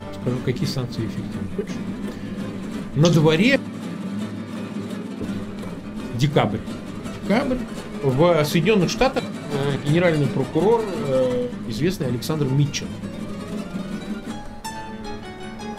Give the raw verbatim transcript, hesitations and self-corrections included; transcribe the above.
Скажу, какие санкции эффективны. Хочешь? На дворе декабрь. Декабрь. В Соединенных Штатах генеральный прокурор, известный Александр Митчелл.